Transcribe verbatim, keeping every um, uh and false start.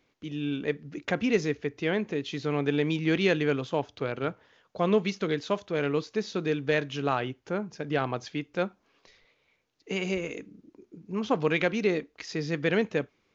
il, e capire se effettivamente ci sono delle migliorie a livello software, quando ho visto che il software è lo stesso del Verge Lite di Amazfit, e non so, vorrei capire se, se veramente